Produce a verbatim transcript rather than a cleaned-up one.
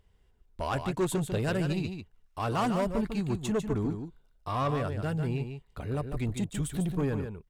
Party కోసం తయారయ్యి అలా లోపలికి వచ్చినప్పుడు ఆమె అందాన్ని కళ్ళప్పగించి చూస్తుండిపోయాను.